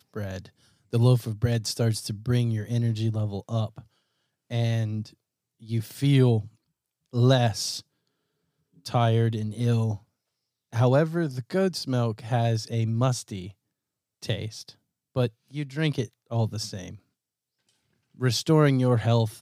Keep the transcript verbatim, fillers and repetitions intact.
bread. The loaf of bread starts to bring your energy level up, and you feel less tired and ill. However, the goat's milk has a musty taste, but you drink it all the same, restoring your health